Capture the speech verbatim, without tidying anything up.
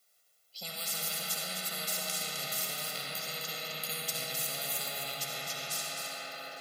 He was effectively prosecuted for including guilty of five other charges.